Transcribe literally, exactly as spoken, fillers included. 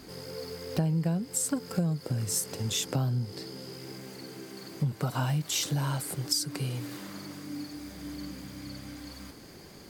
Dein ganzer Körper ist entspannt und bereit, schlafen zu gehen.